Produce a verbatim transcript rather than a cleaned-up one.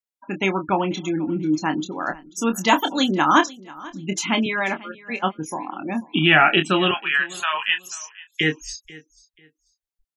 that they were going to do an Evening Ten tour. So it's definitely not the ten year anniversary of the song. Yeah, it's a little weird. So it's, it's, it's,